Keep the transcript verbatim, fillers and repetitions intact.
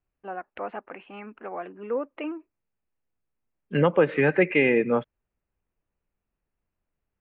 la lactosa, por ejemplo, o al gluten. No, pues fíjate que no